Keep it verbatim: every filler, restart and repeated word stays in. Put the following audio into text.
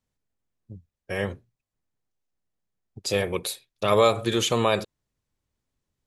Okay, sehr gut. Aber wie du schon meintest,